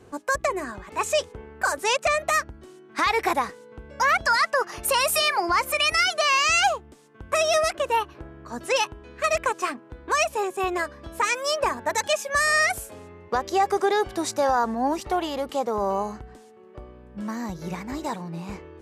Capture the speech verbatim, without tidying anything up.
取ったのは私、梢ちゃんだ。はるかだ。あとあと先生も忘れないで。というわけで梢、はるかちゃん、萌先生のさんにんでお届けします。脇役グループとしてはもう一人いるけど、まあいらないだろうね。